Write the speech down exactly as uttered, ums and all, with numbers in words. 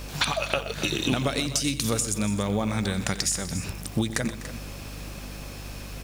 Uh, number eighty-eight verses number one hundred thirty-seven. We can